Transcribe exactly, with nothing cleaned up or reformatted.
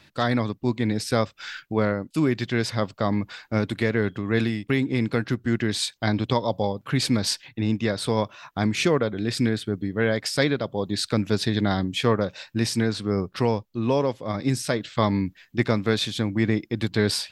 kind of the book in itself, where two editors have come uh, together to really bring in contributors and to talk about Christmas in India. So I'm sure that the listeners will be very excited about this conversation. I'm sure that listeners will draw a lot of uh, insight from the conversation with the editors.